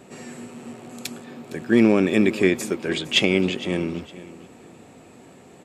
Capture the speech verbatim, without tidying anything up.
The green one indicates that there's a change in